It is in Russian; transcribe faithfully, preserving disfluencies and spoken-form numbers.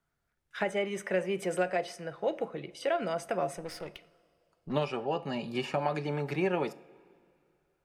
Хотя риск развития злокачественных опухолей все равно оставался высоким. Но животные еще могли мигрировать.